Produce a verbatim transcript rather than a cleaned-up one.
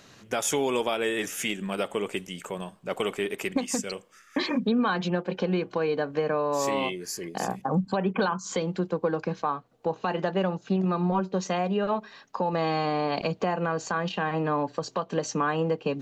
Da solo vale il film, da quello che dicono, da quello che, che dissero. Immagino, perché lui poi è davvero Sì, sì, sì. eh, un po' di classe in tutto quello che fa. Può fare davvero un film molto serio come Eternal Sunshine of a Spotless Mind, che